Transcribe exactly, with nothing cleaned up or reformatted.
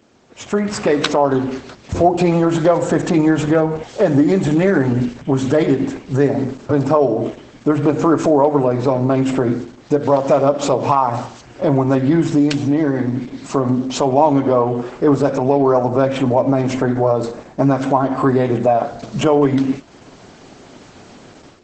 Streetscape started fourteen years ago, fifteen years ago, and the engineering was dated then. I've been told there's been three or four overlays on Main Street that brought that up so high. And when they used the engineering from so long ago, it was at the lower elevation of what Main Street was, and that's why it created that. Joey